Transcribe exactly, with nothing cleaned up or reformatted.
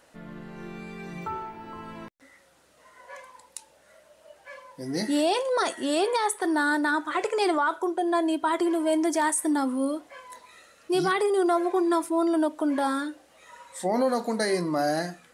ఏం ఏం చేస్తున్నా? నా పాటికి నేను వాక్కుంటున్నా, నీ పాటికి నువ్వేందో చేస్తున్నావు. నీ పాటికి నువ్వు నవ్వుకుంటున్నావు ఫోన్లో నొక్కుంటా. ఫోన్లో నొక్కుంటా ఏందమ్మా?